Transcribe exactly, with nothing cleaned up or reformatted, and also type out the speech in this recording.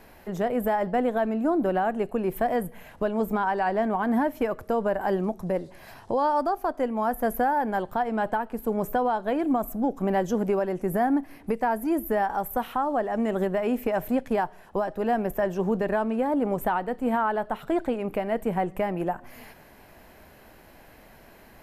الجائزة البالغة مليون دولار لكل فائز، والمزمع الإعلان عنها في أكتوبر المقبل. وأضافت المؤسسة أن القائمة تعكس مستوى غير مسبوق من الجهد والالتزام بتعزيز الصحة والأمن الغذائي في أفريقيا، وتلامس الجهود الرامية لمساعدتها على تحقيق إمكاناتها الكاملة.